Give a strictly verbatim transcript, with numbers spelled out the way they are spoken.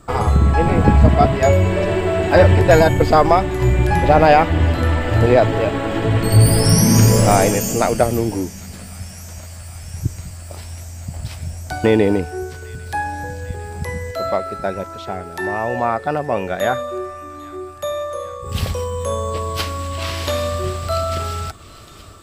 Nah, ini tempat ya. Ayo kita lihat bersama ke sana ya. Lihat ya. Nah ini ternak udah nunggu. Nih nih nih. Coba kita lihat ke sana. Mau makan apa enggak ya?